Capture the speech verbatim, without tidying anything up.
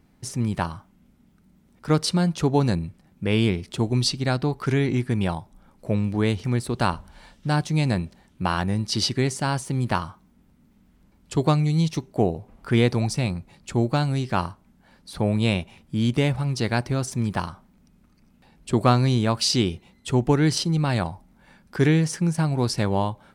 했습니다. 그렇지만 조보는 매일 조금씩이라도 글을 읽으며 공부에 힘을 쏟아 나중에는 많은 지식을 쌓았습니다. 조광윤이 죽고 그의 동생 조광의가 송의 이 대 황제가 되었습니다. 조광의 역시 조보를 신임하여 그를 승상으로 세워